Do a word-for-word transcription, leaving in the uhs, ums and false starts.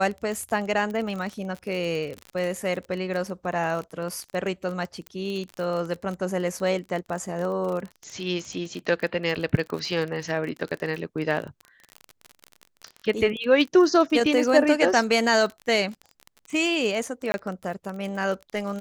igual pues tan grande, me imagino que puede ser peligroso para otros perritos más chiquitos, de pronto se le suelte al paseador. Sí, sí, sí, toca tenerle precaución a esa Abri, toca tenerle cuidado. ¿Qué te Y digo? ¿Y tú, Sofi, yo te tienes cuento que perritos? también adopté. Sí, eso te iba a contar. También adopté un,